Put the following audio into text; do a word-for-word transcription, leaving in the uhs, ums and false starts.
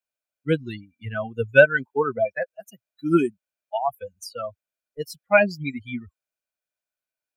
Ridley, you know, the veteran quarterback, that that's a good offense. So it surprises me that he